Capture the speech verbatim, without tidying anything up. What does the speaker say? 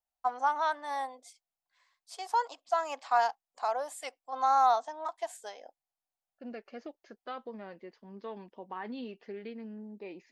감상하는 시 시선 입장이 다 다를 수 있구나 생각했어요. 근데 계속 듣다 보면 이제 점점 더 많이 들리는 게 있을